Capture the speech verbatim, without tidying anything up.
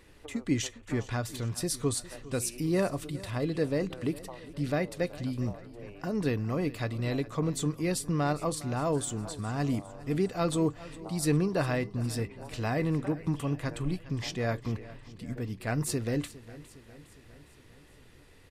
Typisch für Papst Franziskus, dass er auf die Teile der Welt blickt, die weit weg liegen. Andere neue Kardinäle kommen zum ersten Mal aus Laos und Mali. Er wird also diese Minderheiten, diese kleinen Gruppen von Katholiken stärken, die über die ganze Welt